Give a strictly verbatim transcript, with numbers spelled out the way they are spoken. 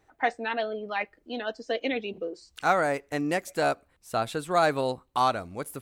personality, like, you know, just an energy boost. All right. And next up, Sasha's rival, Autumn. What's the